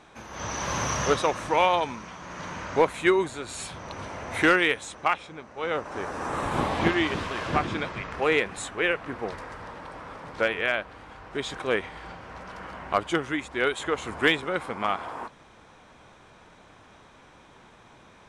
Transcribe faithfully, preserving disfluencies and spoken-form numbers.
We're so from what fuses furious, passionate fire to furiously, passionately play and swear at people. That yeah, basically I've just reached the outskirts of Grangemouth and my